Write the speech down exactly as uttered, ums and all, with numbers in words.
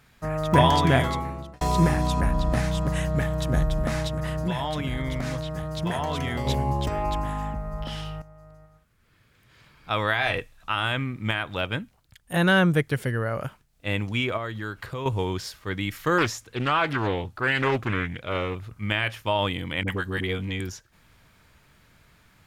Match, match, match, match, match, match, match, match, match, volume, volume. All right, I'm Matt Levin. And I'm Victor Figueroa. And we are your co-hosts for the first inaugural grand opening of Match Volume, Annenberg Radio News.